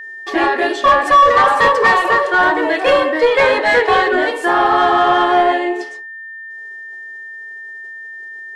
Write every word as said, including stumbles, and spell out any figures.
Tagen, und so lasset Tage tragen, beginnt die ewige Zeit.